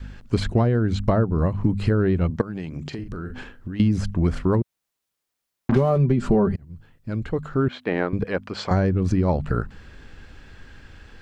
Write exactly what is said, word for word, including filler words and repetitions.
The squire's Barbara, who carried a burning taper wreathed with roses, had gone before him and took her stand at the side of the altar.